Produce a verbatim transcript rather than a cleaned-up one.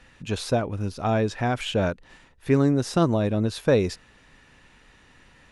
just sat with his eyes half shut, feeling the sunlight on his face.